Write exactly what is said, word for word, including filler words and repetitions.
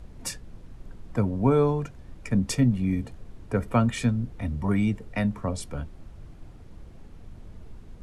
the world continued to function and breathe and prosper.